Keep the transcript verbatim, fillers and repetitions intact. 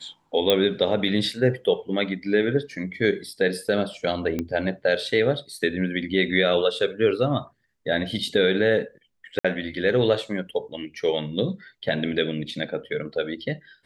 Olabilir. Daha bilinçli de bir topluma gidilebilir. Çünkü ister istemez şu anda internette her şey var. İstediğimiz bilgiye güya ulaşabiliyoruz ama yani hiç de öyle güzel bilgilere ulaşmıyor toplumun çoğunluğu. Kendimi de bunun içine katıyorum tabii ki.